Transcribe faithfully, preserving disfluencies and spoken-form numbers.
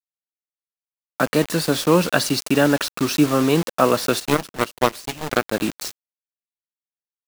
Aquests assessors assistiran exclusivament a les sessions les quals siguin requerits.